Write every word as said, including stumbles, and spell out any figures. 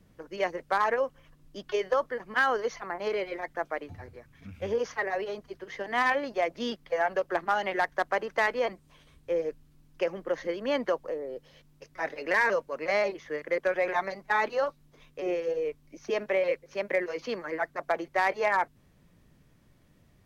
los días de paro, y quedó plasmado de esa manera en el acta paritaria. Uh-huh. Es esa la vía institucional, y allí quedando plasmado en el acta paritaria, eh, que es un procedimiento, eh, está arreglado por ley, su decreto reglamentario, eh, siempre, siempre lo decimos, el acta paritaria